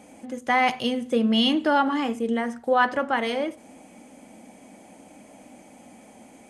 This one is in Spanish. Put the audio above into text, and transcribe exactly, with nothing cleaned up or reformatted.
Está en cemento, vamos a decir las cuatro paredes.